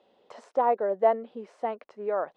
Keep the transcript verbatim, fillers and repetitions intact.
to stagger, then he sank to the earth.